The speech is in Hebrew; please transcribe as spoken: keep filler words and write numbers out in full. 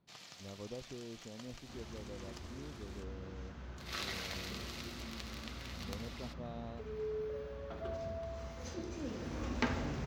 לעבודה שאני עשיתי את זה לעצמי, ובאמת ככה